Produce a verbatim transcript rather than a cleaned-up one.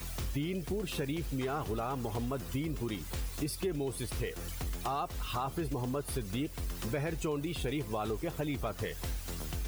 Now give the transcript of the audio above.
दीनपुर शरीफ मियाँ गुलाम मोहम्मद दीनपुरी इसके मोसिस थे। आप हाफिज मोहम्मद सिद्दीक बहरचोंडी शरीफ वालों के खलीफा थे।